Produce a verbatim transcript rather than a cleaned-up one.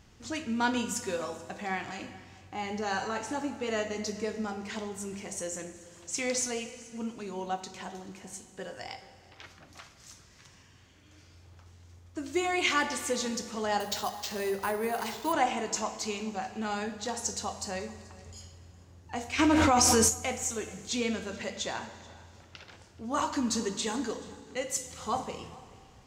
complete mummy's girl, apparently, and uh, likes nothing better than to give mum cuddles and kisses, and seriously, wouldn't we all love to cuddle and kiss a bit of that? The very hard decision to pull out a top two. I, real, I thought I had a top ten, but no, just a top two. I've come across this absolute gem of a picture. Welcome to the jungle. It's Poppy.